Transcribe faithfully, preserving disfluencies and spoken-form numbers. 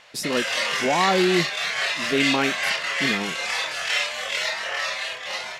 So, like, why they might, you know,